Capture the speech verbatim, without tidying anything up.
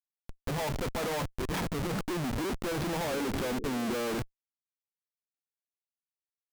ha separat skidbrukare som har liksom under